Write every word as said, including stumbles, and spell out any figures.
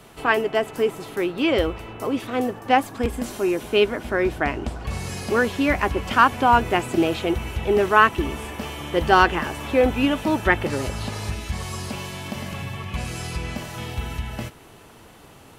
Find the best places for you, but we find the best places for your favorite furry friends. We're here at the top dog destination in the Rockies, the Dog House, here in beautiful Breckenridge.